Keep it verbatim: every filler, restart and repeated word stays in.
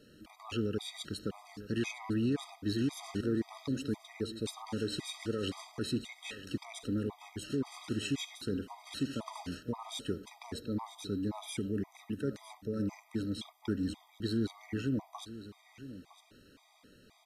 жила российской стороны, решил въезд без визы и говорит о том, что въезд со стороны российских граждан посетить Китайскую Народную Республику в туристических целях относительно растет и становится для нас все более привлекательным в плане бизнеса и туризма. Безвизовый режим